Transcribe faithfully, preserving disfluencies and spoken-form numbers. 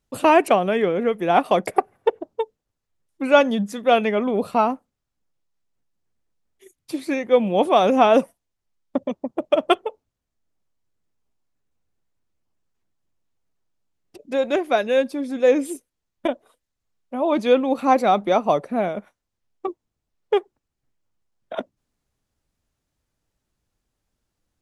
哈长得有的时候比他好看，不知道你知不知道那个鹿哈，就是一个模仿他的。对对，反正就是类似。然后我觉得鹿哈长得比较好看。